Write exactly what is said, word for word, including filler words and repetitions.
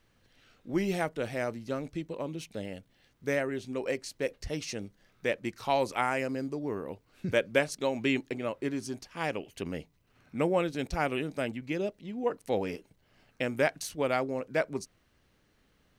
We have to have young people understand there is no expectation that because I am in the world, that that's going to be, you know, it is entitled to me. No one is entitled to anything. You get up, you work for it. And that's what I want. That was